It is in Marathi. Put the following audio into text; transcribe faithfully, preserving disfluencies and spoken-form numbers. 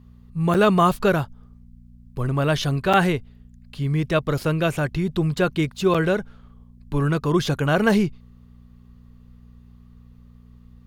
मला माफ करा, पण मला शंका आहे की मी त्या प्रसंगासाठी तुमच्या केकची ऑर्डर पूर्ण करू शकणार नाही.